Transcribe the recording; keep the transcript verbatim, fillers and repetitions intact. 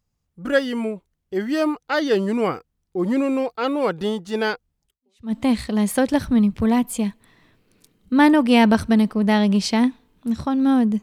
Bere mu, ewiem aye nwunu a, onwunu no ano odin gina. שמתך, לעשות לך מניפולציה. מה נוגע בך בנקודה רגישה? נכון מאוד.